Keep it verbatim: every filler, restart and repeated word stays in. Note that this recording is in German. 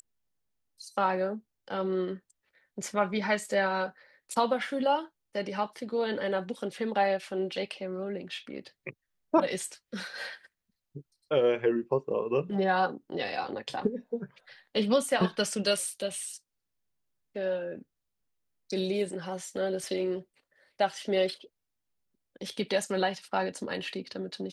Frage. Ähm, und zwar, wie heißt der Zauberschüler, der die Hauptfigur in einer Buch- und Filmreihe von J K. Rowling spielt? Oder ist? Äh, Harry Potter, oder? Ja, ja, ja, na klar. Ich wusste ja auch, dass du das, das äh, gelesen hast, ne? Deswegen dachte ich mir, ich, ich gebe dir erstmal eine leichte Frage zum Einstieg, damit du